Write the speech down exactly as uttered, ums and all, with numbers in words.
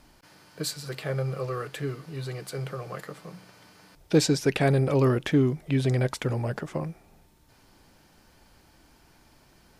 This is the Canon Allura two using its internal microphone. This is the Canon Allura two using an external microphone.